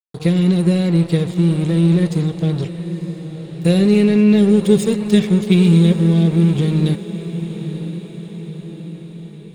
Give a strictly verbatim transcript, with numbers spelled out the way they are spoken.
كان ذلك في ليلة القدر. ثانيا أنه تفتح فيه أبواب الجنة